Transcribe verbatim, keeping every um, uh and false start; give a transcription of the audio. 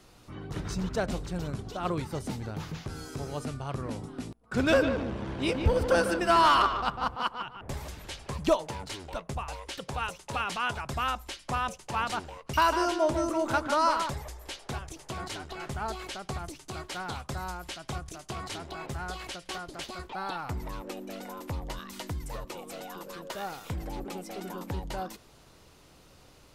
진짜 적체는 따로 있었습니다. 그것은 바로 그는 임포스터였습니다. 요! 빠빠빠빠빠빠빠빠빠 하드 모드로 간다.